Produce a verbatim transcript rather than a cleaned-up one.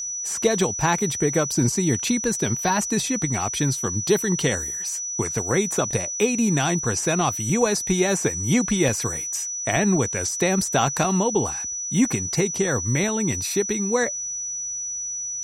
Schedule package pickups and see your cheapest and fastest shipping options from different carriers, with rates up to eighty-nine percent off U S P S and U P S rates. And with the Stamps dot com mobile app, you can take care of mailing and shipping where